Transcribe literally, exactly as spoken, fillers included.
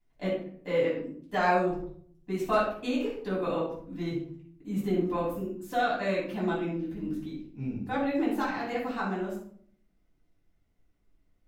at øh, der er jo, hvis folk ikke dukker op ved, i stemmeboksen, så øh, kan Marine Le Pen måske mm. godt blive med en sejr, og derfor har man også